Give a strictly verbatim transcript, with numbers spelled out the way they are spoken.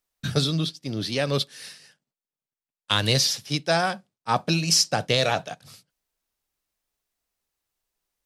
Ζουν τους στην ουσία ως αναίσθητα, απλίστα τέρατα.